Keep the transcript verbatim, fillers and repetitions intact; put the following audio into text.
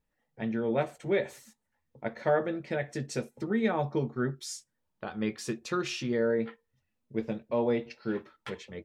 and you're left with a carbon connected to three alkyl groups. That makes it tertiary, with an O H group, which makes